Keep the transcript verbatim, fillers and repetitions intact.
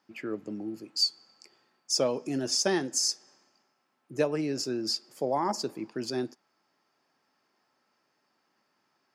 nature of the movies. So in a sense, Deleuze's philosophy presents